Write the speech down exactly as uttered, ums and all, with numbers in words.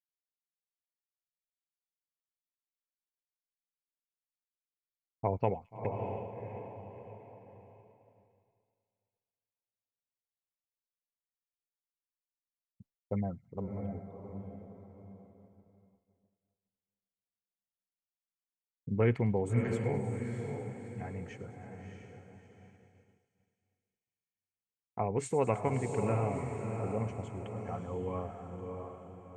آه طبعًا، طبعًا. تمام، كلامك مضبوط. دايت ومبوظين جسمهم؟ يعني إيه مش فاهم؟ آه بُص هو الأرقام دي كلّها كلّها مش مضبوطة، يعني هو